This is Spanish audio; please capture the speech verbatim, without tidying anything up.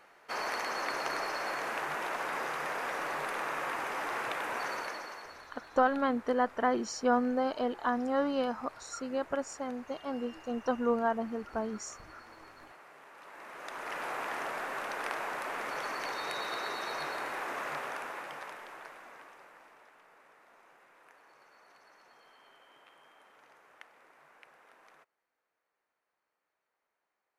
Actualmente la tradición de el Año Viejo sigue presente en distintos lugares del país.